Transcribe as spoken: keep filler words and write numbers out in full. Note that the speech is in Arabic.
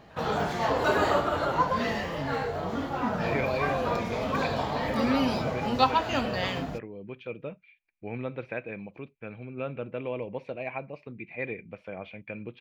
음, 이거 하시었네. وبوتشر ده وهوملاندر ساعتها المفروض كان هوملاندر ده اللي هو لو بص لاي حد اصلا بيتحرق، بس عشان كان بوتشر